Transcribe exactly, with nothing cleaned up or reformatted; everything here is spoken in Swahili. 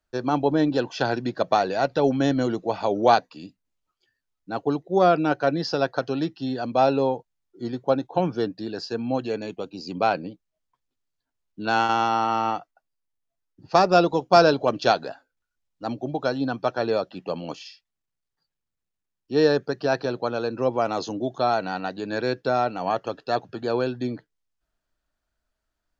E, mambo mengi yalikushaharibika pale, hata umeme ulikuwa hauwaki, na kulikuwa na kanisa la Katoliki ambalo ilikuwa ni convent ile sehemu moja inaitwa Kizimbani, na father alikuwa pale alikuwa Mchaga, namkumbuka jina mpaka leo akiitwa Moshi. Yeye peke yake alikuwa na Land Rover anazunguka na na generator na watu wakitaka kupiga welding.